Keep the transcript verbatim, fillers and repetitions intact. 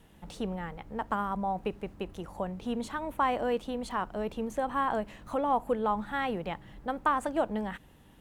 ทีมงานเนี่ยตามองปิบปิบปิบกี่คนทีมช่างไฟเอ่ยทีมฉากเอ่ยทีมเสื้อผ้าเอ่ยเขารอคุณร้องไห้อยู่เนี่ยน้ำตาสักหยดนึงอะ